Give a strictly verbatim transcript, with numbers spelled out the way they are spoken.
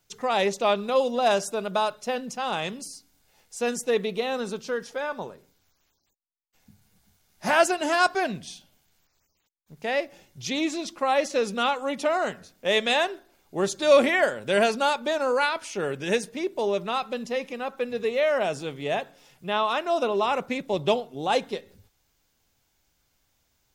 Christ on no less than about ten times since they began as a church family. Hasn't happened. Okay? Jesus Christ has not returned. Amen? We're still here. There has not been a rapture. His people have not been taken up into the air as of yet. Now, I know that a lot of people don't like it